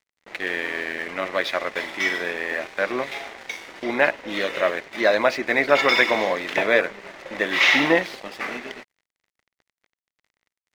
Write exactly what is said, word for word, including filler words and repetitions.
que no os vais a arrepentir de hacerlo una y otra vez. Y además, si tenéis la suerte como hoy de ver delfines,